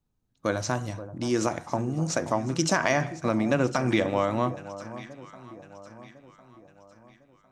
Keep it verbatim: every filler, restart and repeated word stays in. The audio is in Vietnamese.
gọi là sao nhỉ, đi giải phóng giải phóng mấy cái trại á là mình đã được tăng điểm rồi đúng không?